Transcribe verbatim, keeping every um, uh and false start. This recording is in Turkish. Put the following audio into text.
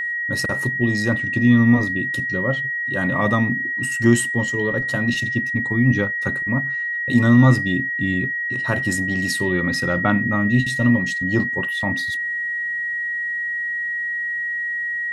Mesela futbolu izleyen Türkiye'de inanılmaz bir kitle var. Yani adam göğüs sponsor olarak kendi şirketini koyunca takıma e, inanılmaz bir e, herkesin bilgisi oluyor mesela. Ben daha önce hiç tanımamıştım. Yılport Samsun